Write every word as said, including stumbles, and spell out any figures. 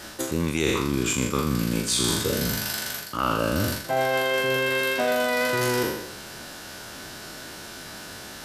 W tym wieku już nie powinien mieć córkę, ale...